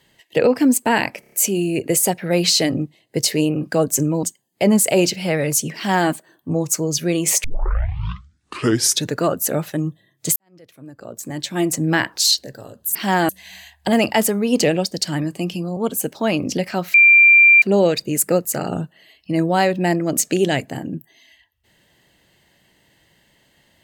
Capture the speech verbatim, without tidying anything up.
But it all comes back to the separation between gods and mortals. In this age of heroes, you have mortals really st- close to the gods. They're often descended from the gods, and they're trying to match the gods. Have, and I think as a reader, a lot of the time, you're thinking, well, what is the point? Look how flawed these gods are. You know, why would men want to be like them?